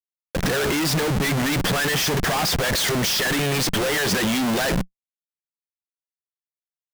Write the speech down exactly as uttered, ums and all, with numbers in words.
There is no big replenish of prospects from shedding these players that you let